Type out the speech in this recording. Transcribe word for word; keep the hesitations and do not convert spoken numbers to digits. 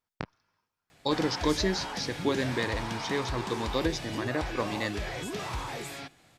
Otros coches se pueden ver en museos automotores de manera prominente.